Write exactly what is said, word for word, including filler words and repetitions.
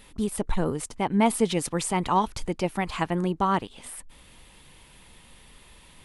be supposed that messages were sent off to the different heavenly bodies.